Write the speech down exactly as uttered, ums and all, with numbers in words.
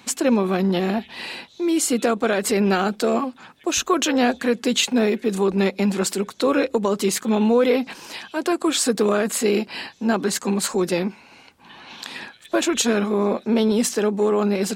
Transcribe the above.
стримування місій та операцій НАТО, пошкодження критичної підводної інфраструктури у Балтійському морі, а також ситуації на Близькому Сході. В першу чергу міністр оборони Ізраїлю